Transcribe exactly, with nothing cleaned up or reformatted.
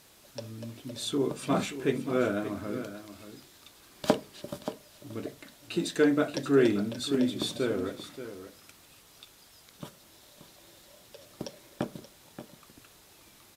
And you saw it flash pink there, I hope. But it keeps going back to green as soon as you stir it.